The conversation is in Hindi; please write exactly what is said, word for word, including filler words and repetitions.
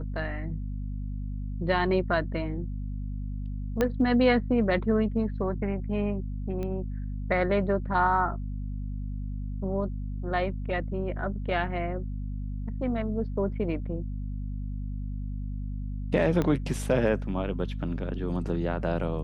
होता है, जा नहीं पाते हैं। बस मैं भी ऐसे ही बैठी हुई थी, सोच रही थी कि पहले जो था वो लाइफ क्या थी, अब क्या है। ऐसे ही मैं भी बस सोच ही रही थी। क्या ऐसा कोई किस्सा है तुम्हारे बचपन का जो मतलब याद आ रहा हो?